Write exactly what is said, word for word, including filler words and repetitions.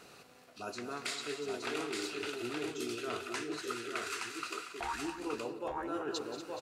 마지막 최종적인 공명주의가 일부러 넘버 하나를 넘버